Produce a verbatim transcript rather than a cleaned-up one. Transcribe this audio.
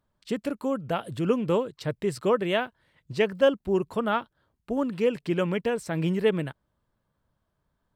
ᱪᱤᱛᱨᱚᱠᱩᱴ ᱫᱟᱜ ᱫᱩᱞᱩᱱ ᱫᱚ ᱪᱷᱚᱛᱛᱤᱥᱜᱚᱲ ᱨᱮᱭᱟᱜ ᱡᱚᱜᱚᱫᱚᱞᱯᱩᱨ ᱠᱷᱚᱱᱟᱜ ᱯᱩᱱ ᱜᱮᱞ ᱠᱤᱞᱳᱢᱤᱴᱟᱨ ᱥᱟᱸᱜᱤᱧ ᱨᱮ ᱢᱮᱱᱟᱜᱼᱟ ᱾